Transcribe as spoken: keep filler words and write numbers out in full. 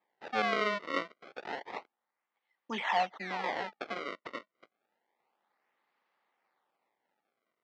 We have no